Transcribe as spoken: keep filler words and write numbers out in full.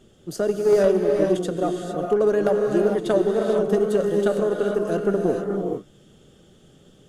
സംസാരിക്കുകയായിരുന്നു യതീഷ് ചന്ദ്ര. മറ്റുള്ളവരെല്ലാം ജീവൻ രക്ഷാ ഉപകരണങ്ങൾ ധരിച്ച് രക്ഷാപ്രവർത്തനത്തിൽ ഏർപ്പെടുമ്പോൾ